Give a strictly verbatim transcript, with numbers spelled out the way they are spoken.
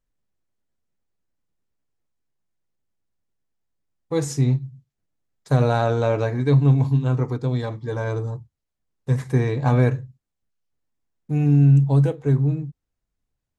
Pues sí, o sea, la, la verdad que tengo una, una respuesta muy amplia, la verdad. Este, a ver, mm, otra pregunta.